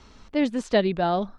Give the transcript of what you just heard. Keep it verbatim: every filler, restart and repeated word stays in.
There's the study bell.